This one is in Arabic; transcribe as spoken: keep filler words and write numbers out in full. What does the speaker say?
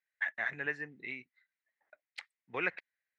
إح إحنا لازم إيه باقول لك